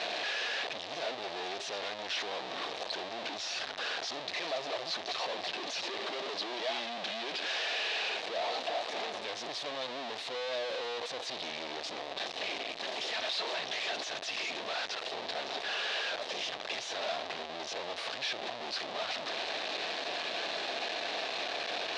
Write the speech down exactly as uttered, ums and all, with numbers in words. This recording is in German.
Jeder andere wäre jetzt daran gestorben. Der Mund ist so dermaßen ausgetrocknet, der Körper so dehydriert. Ja, das ist, wenn man vorher äh, Tzatziki gegessen hat. Ich habe so einen leckeren Tzatziki gemacht. Und dann, ich habe gestern Abend selber frische Pommes gemacht.